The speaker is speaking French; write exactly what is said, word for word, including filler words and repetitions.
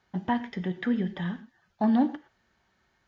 Impact de Toyota en ont